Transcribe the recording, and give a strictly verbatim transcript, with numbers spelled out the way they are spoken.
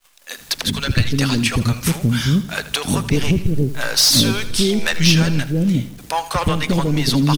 ce qu'on appelle la littérature comme vous, euh, de repérer euh, ceux qui, même jeunes, pas encore dans des grandes maisons, par